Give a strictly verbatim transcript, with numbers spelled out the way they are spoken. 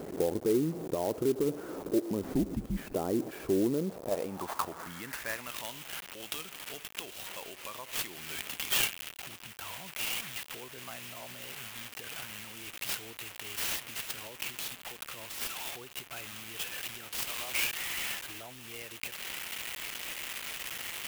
Vorteil darüber, ob man solche Steine schonend per Endoskopie entfernen kann oder ob doch eine Operation nötig ist. Guten Tag, ich folge meinem Namen wieder eine neue Episode des Visceralchirurgie-Podcasts. Heute bei mir Riad Salasch, langjähriger